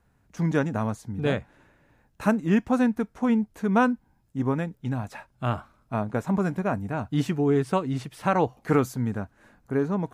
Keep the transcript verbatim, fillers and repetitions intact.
중재안이 나왔습니다. 네. 단 일 퍼센트 포인트만 이번엔 인하하자. 아, 아 그러니까 삼 퍼센트가 아니라 이십오에서 이십사로. 그렇습니다. 그래서 뭐